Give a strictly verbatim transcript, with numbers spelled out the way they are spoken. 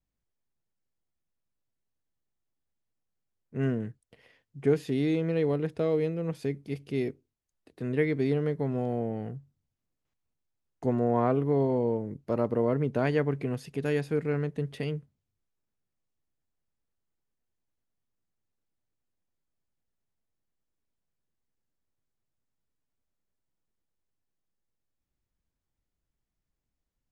Mm, yo sí, mira, igual lo he estado viendo, no sé, que es que tendría que pedirme como, como algo para probar mi talla, porque no sé qué talla soy realmente en Chain.